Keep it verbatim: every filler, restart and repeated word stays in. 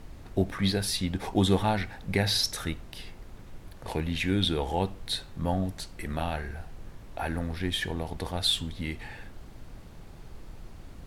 aux pluies acides, aux orages gastriques, religieuses rottes, menthes et mâles, allongés sur leurs draps souillés,